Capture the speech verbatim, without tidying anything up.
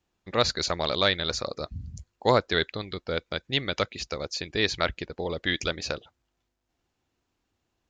On raske samale lainele saada. Kohati võib tunduda, et nad nimme takistavad sind eesmärkide poole püüdlemisel.